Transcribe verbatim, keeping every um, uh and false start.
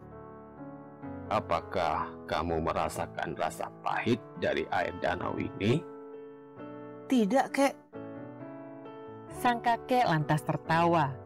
Apakah kamu merasakan rasa pahit dari air danau ini? Tidak, Kek. Sang kakek lantas tertawa